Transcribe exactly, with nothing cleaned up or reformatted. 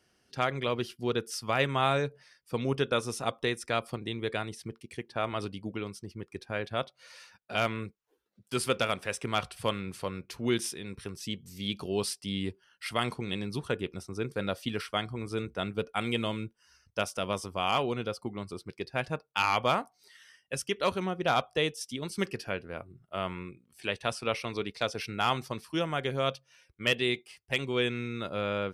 Tagen, glaube ich, wurde zweimal vermutet, dass es Updates gab, von denen wir gar nichts mitgekriegt haben, also die Google uns nicht mitgeteilt hat. Ähm, das wird daran festgemacht von, von Tools im Prinzip, wie groß die Schwankungen in den Suchergebnissen sind. Wenn da viele Schwankungen sind, dann wird angenommen, dass da was war, ohne dass Google uns das mitgeteilt hat. Aber es gibt auch immer wieder Updates, die uns mitgeteilt werden. Ähm, vielleicht hast du da schon so die klassischen Namen von früher mal gehört. Medic, Penguin, äh,